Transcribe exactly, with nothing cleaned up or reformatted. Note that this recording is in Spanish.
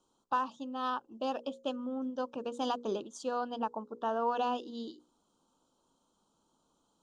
página, ver este mundo que ves en la televisión, en la computadora y